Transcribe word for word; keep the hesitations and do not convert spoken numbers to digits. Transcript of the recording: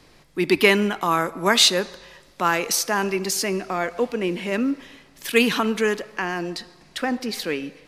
We begin our worship by standing to sing our opening hymn, three hundred twenty-three,